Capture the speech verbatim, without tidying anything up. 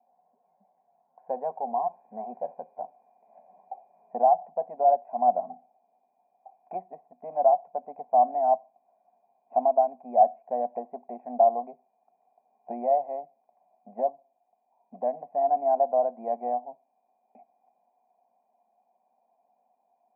सजा को माफ नहीं कर सकता। राष्ट्रपति द्वारा क्षमादान। किस स्थिति में राष्ट्रपति के सामने आप क्षमादान की याचिका या प्रेसिपिटेशन डालोगे? तो यह है जब दंड सेना न्यायालय द्वारा दिया गया हो,